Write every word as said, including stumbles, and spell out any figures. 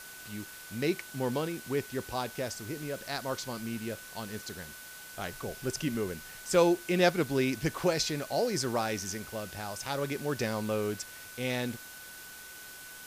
you make more money with your podcast. So hit me up at Mark Savant Media on Instagram. All right, cool. Let's keep moving. So inevitably, the question always arises in Clubhouse, how do I get more downloads? And